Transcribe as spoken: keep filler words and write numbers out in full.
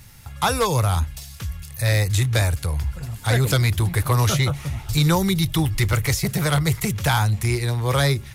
Allora, eh, Gilberto, aiutami tu che conosci i nomi di tutti, perché siete veramente tanti e non vorrei